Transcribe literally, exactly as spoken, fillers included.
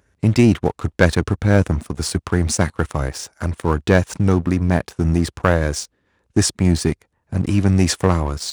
Indeed, what could better prepare them for the supreme sacrifice, and for a death nobly met than these prayers, this music, and even these flowers?